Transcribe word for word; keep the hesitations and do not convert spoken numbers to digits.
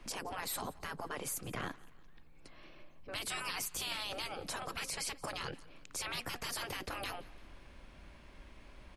제공할 수 없다고 말했습니다. 미중 에스티에이는 천구백칠십구 년 지미 카터 전 대통령